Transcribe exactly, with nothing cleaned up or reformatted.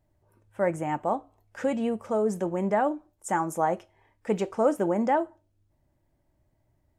For example, could you close the window? Sounds like, could you close the window?